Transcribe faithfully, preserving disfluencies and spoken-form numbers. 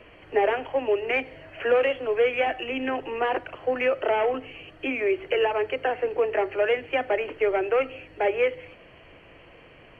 Naranjo, Monet, Flores, Novella, Lino, Marc, Julio, Raúl y Luis. En la banqueta se encuentran Florencia, Aparicio, Gandoy, Vallés